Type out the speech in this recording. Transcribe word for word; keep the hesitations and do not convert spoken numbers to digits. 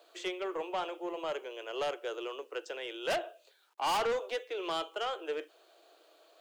விஷயங்கள் ரொம்ப அனுகூலமா இருக்குங்க, நல்லா இருக்கு, அதுல ஒன்றும் பிரச்சனை இல்லை. ஆரோக்கியத்தில் மாத்திரம் இந்த